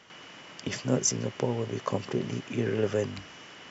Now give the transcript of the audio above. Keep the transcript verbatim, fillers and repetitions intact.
if not Singapore will be completely irrelevant